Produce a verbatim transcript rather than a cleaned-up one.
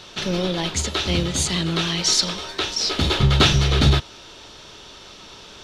Girl likes to play with samurai swords.